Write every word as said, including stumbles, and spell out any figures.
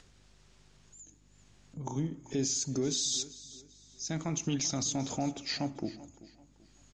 Rue Es Gosse, cinquante mille cinq cent trente Champeaux